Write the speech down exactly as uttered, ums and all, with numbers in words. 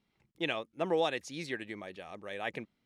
you know, number one, it's easier to do my job, right? I can